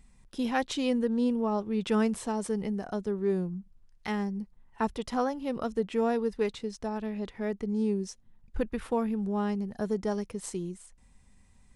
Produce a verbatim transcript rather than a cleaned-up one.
Kihachi in the meanwhile rejoined Sazan in the other room, and, after telling him of the joy with which his daughter had heard the news, put before him wine and other delicacies.